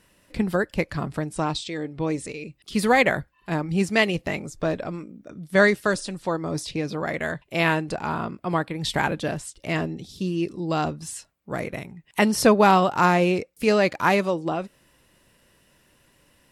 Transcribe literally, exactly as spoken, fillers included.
ConvertKit conference last year in Boise. He's a writer. Um, he's many things, but um, very first and foremost, he is a writer and um, a marketing strategist, and he loves writing. And so while I feel like I have a love